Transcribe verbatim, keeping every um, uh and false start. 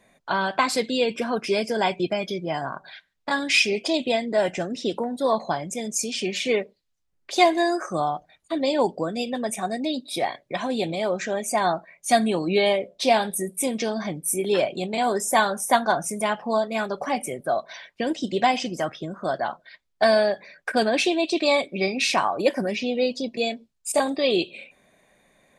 呃，大学毕业之后直接就来迪拜这边了。当时这边的整体工作环境其实是偏温和，它没有国内那么强的内卷，然后也没有说像像纽约这样子竞争很激烈，也没有像香港、新加坡那样的快节奏。整体迪拜是比较平和的。呃，可能是因为这边人少，也可能是因为这边相对